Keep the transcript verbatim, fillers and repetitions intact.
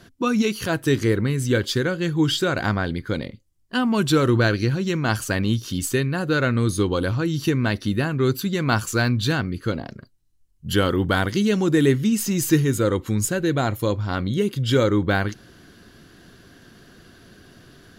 با یک خط قرمز یا چراغ هشدار عمل میکنه. اما جاروبرقی های مخزنی کیسه ندارن و زباله هایی که مکیدن رو توی مخزن جمع میکنن. جاروبرقی مدل وی سی سه هزار و پانصد برفاب هم یک جاروبرقی